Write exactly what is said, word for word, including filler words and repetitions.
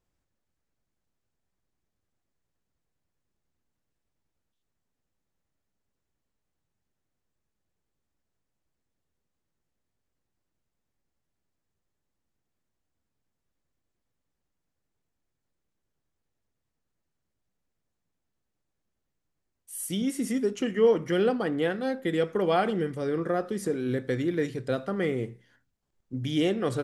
Sí, sí, sí. De hecho, yo, yo en la mañana quería probar y me enfadé un rato y se le pedí, le dije, trátame bien, o sea,